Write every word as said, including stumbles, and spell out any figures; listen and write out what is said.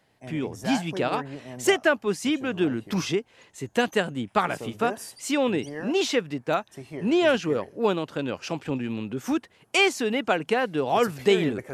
pur dix-huit carats, c'est impossible de le toucher, c'est interdit par la FIFA si on n'est ni chef d'État, ni un joueur ou un entraîneur champion du monde de foot, et ce n'est pas le cas de Rolf Dahle.